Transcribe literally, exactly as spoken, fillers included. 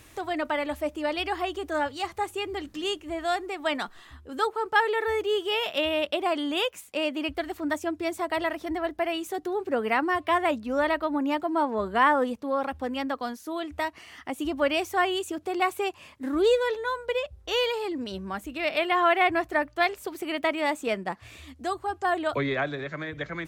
Bueno, para los festivaleros ahí que todavía está haciendo el clic de dónde, bueno, don Juan Pablo Rodríguez eh, era el ex eh, director de Fundación Piensa acá en la región de Valparaíso, tuvo un programa acá de ayuda a la comunidad como abogado y estuvo respondiendo consultas, así que por eso ahí, si usted le hace ruido el nombre, él es el mismo, así que él es ahora nuestro actual subsecretario de Hacienda. Don Juan Pablo... Oye, Ale, déjame, déjame